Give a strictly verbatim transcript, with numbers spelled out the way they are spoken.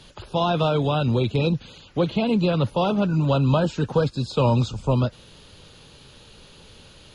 five oh one weekend. We're counting down the five hundred and one most requested songs from